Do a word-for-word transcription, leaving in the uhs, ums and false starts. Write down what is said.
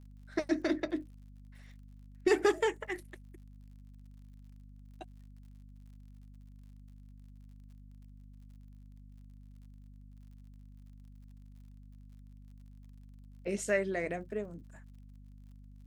Esa es la gran pregunta.